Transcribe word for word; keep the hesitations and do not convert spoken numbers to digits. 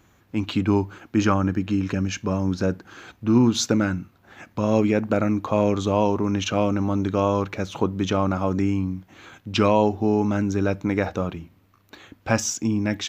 انکیدو به جانب گیلگمش بانگ زد: دوست من، باید بران کارزار و نشان ماندگار که از خود به جا نهادیم جاه و منزلت نگه داریم. پس اینک